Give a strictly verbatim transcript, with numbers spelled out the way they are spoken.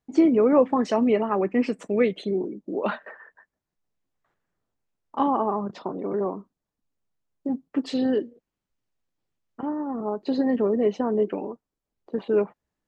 煎牛肉放小米辣，我真是从未听闻过。哦哦哦，炒牛肉，那不知啊，就是那种有点像那种，就是